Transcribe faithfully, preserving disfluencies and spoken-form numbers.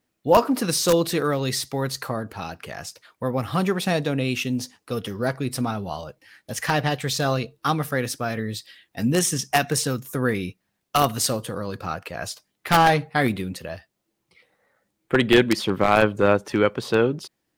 Welcome to the Sold Too Early Sports Card Podcast, where one hundred percent of donations go directly to my wallet. That's Kai Patricelli, I'm Afraid of Spiders, and this is episode three of the Sold Too Early Podcast. Kai, how are you doing today? Pretty good. We survived uh, two episodes.